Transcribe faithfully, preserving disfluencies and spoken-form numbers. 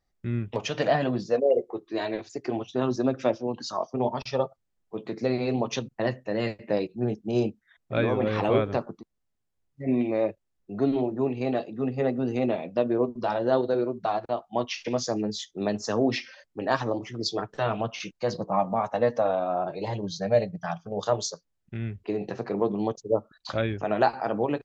امم. ماتشات الاهلي والزمالك كنت يعني افتكر ماتشات الاهلي والزمالك في ألفين وتسعة ألفين وعشرة، كنت تلاقي ايه الماتشات ثلاثة ثلاثة اتنين اتنين، اللي هو ايوه، من ايوه، حلاوتها فعلا. كنت فاهم، آه، جون وجون هنا جون هنا جون هنا، ده بيرد على ده وده بيرد على ده. ماتش مثلا ما نس- ما انساهوش من احلى الماتشات اللي سمعتها، ماتش الكاس بتاع أربعة ثلاثة الاهلي والزمالك بتاع ألفين وخمسة. امم. كده انت فاكر برضه الماتش ده؟ ايوه. فانا لا انا بقول لك